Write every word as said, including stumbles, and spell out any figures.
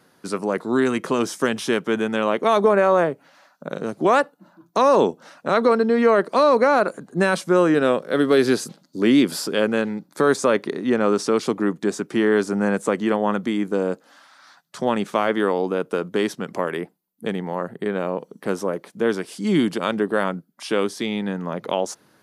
of like really close friendship, and then they're like, "Oh, I'm going to L A." Uh, like, what? Oh, I'm going to New York. Oh God, Nashville. You know, everybody just leaves, and then first, like, you know, the social group disappears, and then it's like you don't want to be the twenty-five year old at the basement party anymore, you know, because like there's a huge underground show scene and like all